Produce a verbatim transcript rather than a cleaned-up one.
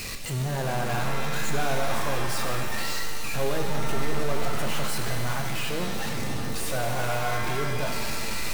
لا لا لا لا لا خالص خالص. هو ابني الكبير هو اللي أكتر شخص كان معاه في الشغل، فبيبدأ